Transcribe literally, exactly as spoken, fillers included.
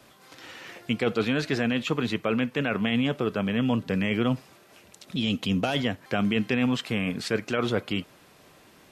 Incautaciones que se han hecho principalmente en Armenia, pero también en Montenegro y en Quimbaya. También tenemos que ser claros aquí.